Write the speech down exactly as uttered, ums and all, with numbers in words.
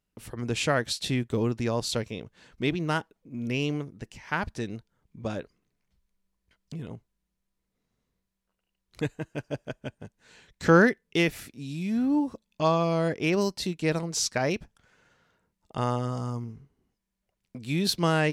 from the Sharks to go to the All-Star game. Maybe not name the captain, but, you know. Kurt, if you are able to get on Skype, um, use my